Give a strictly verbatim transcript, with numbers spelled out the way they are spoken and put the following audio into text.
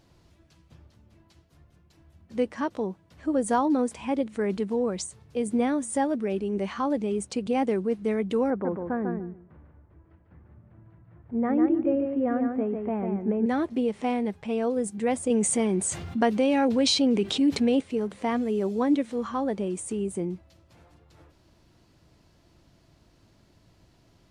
The couple, who was almost headed for a divorce, is now celebrating the holidays together with their adorable son. ninety day fiancé fans may not be a fan of Paola's dressing sense, but they are wishing the cute Mayfield family a wonderful holiday season.